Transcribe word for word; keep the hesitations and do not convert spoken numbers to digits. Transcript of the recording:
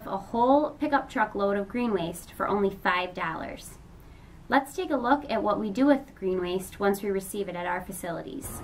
a whole pickup truck load of green waste for only five dollars. Let's take a look at what we do with green waste once we receive it at our facilities.